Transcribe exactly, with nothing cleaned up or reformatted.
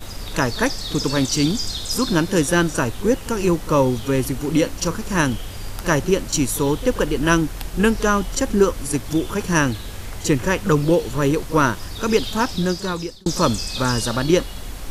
cải cách thủ tục hành chính, rút ngắn thời gian giải quyết các yêu cầu về dịch vụ điện cho khách hàng, cải thiện chỉ số tiếp cận điện năng, nâng cao chất lượng dịch vụ khách hàng, triển khai đồng bộ và hiệu quả các biện pháp nâng cao điện thương phẩm và giá bán điện.